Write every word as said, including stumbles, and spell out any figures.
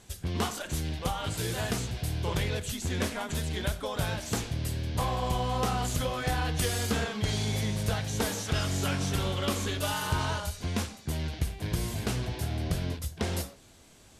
Mazec, blázinec, to nejlepší si nechám vždycky nakonec. O lásko, já tě nemít, tak se snad začnu v noci bát.